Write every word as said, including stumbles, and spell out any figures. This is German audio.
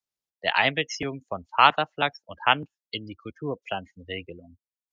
der Einbeziehung von Faserflachs und Hanf in die Kulturpflanzenregelung.